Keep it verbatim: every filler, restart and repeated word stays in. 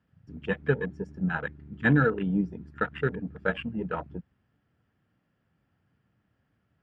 Objective and systematic, generally using structured and professionally adopted